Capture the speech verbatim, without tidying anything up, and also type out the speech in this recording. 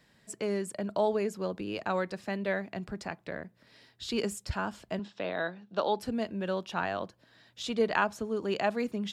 is and always will be our defender and protector. She is tough and fair, the ultimate middle child. She did absolutely everything